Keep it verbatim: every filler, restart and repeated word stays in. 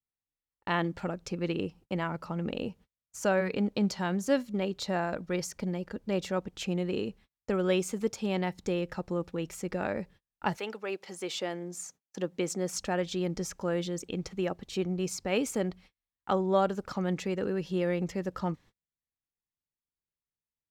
and productivity in our economy. So in, in terms of nature risk and na- nature opportunity, the release of the T N F D a couple of weeks ago, I think repositions sort of business strategy and disclosures into the opportunity space. And a lot of the commentary that we were hearing through the conference